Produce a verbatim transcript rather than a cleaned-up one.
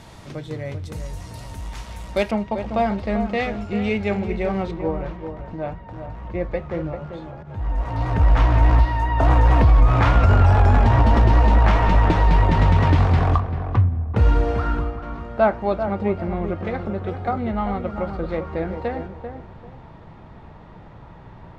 по теряйте. Поэтому покупаем ТНТ и едем, где у нас горы. Да, и опять поймем. Так, вот, смотрите, мы уже приехали, тут камни, нам надо просто взять ТНТ.